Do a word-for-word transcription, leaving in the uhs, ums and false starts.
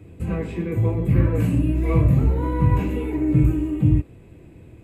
당신의 번개는